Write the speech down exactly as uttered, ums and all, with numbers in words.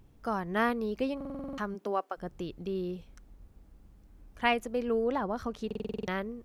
ก่อนหน้านี้ก็ยังทำตัวปกติดีใครจะไปรู้ล่ะว่าเขาคิดนั้น